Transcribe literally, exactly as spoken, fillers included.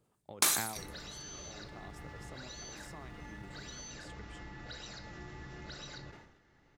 odd hours on tasks that are somewhat outside of the usual description.